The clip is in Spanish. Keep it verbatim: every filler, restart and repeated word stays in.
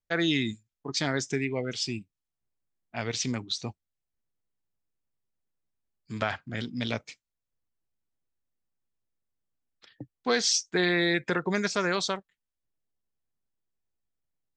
Y próxima vez te digo a ver si, a ver si me gustó. Va, me, me late. Pues te, te recomiendo esa de Ozark.